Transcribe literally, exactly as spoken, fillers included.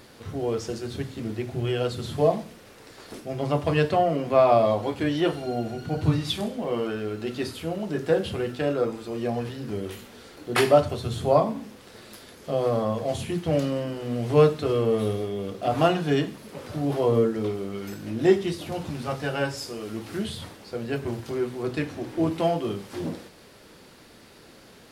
pour celles et ceux qui le découvriraient ce soir. Bon, dans un premier temps, on va recueillir vos, vos propositions, euh, des questions, des thèmes sur lesquels vous auriez envie de, de débattre ce soir. Euh, ensuite, on vote euh, à main levée pour euh, le, les questions qui nous intéressent le plus. Ça veut dire que vous pouvez voter pour autant de,